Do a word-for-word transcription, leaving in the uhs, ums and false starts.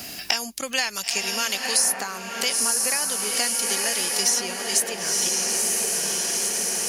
È un problema che rimane costante malgrado gli utenti della rete siano destinati